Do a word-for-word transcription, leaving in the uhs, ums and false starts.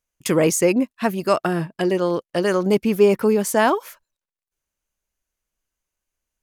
to racing. Have you got a, a little a little nippy vehicle yourself?